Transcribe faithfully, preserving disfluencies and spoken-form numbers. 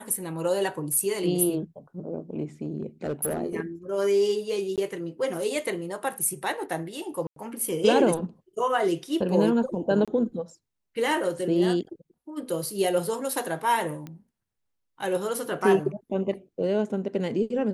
que se enamoró de la policía, del Sí, investigador. la policía, tal Se cual. enamoró de ella y ella terminó, bueno, ella terminó participando también como cómplice de él, se Claro, unió al equipo y terminaron asaltando todo. juntos. Claro, terminaron Sí, juntos y a los dos los atraparon. A los dos los sí, atraparon. bastante, fue bastante pena. Y claro,